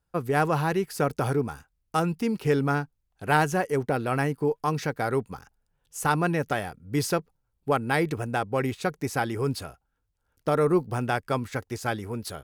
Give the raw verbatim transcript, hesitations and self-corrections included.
व्यावहारिक सर्तहरूमा, अन्तिम खेलमा राजा एउटा लडाइँको अंशका रूपमा, सामान्यतया बिसप वा नाइटभन्दा बढी शक्तिशाली हुन्छ, तर रुकभन्दा कम शक्तिशाली हुन्छ।